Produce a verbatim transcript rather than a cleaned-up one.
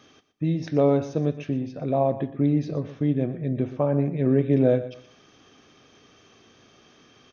These lower symmetries allow degrees of freedom in defining irregular